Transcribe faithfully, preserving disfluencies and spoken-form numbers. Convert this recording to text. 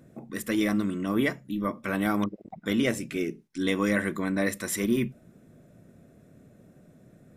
está llegando mi novia y va- planeábamos ver una peli, así que le voy a recomendar esta serie.